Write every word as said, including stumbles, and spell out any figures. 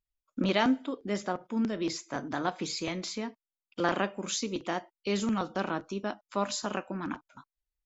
Mirant-ho des del punt de vista de l'eficiència, la recursivitat és una alternativa força recomanable.